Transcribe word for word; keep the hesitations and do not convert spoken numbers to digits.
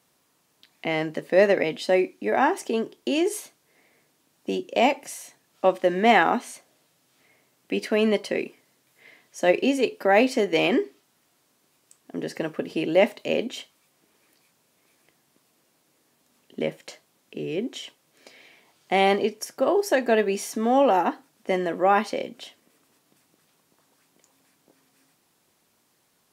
and the further edge. So you're asking, is the X of the mouse between the two? So is it greater than, I'm just going to put here left edge, left edge, and it's also got to be smaller than the right edge.